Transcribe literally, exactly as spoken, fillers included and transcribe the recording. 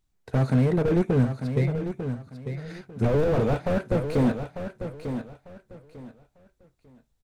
¿Trabajan ahí en la película? Sí. La voy a guardar para ver porque...